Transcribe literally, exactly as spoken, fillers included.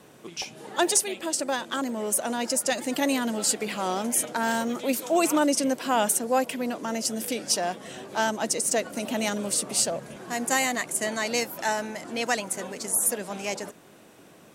I'm just really passionate about animals, and I just don't think any animals should be harmed. Um, we've always managed in the past, so why can we not manage in the future? Um, I just don't think any animals should be shot. I'm Diane Acton. I live um, near Wellington, which is sort of on the edge of the